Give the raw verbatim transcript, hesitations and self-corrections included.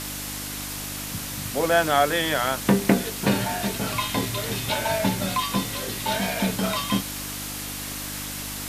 Mulher na linha.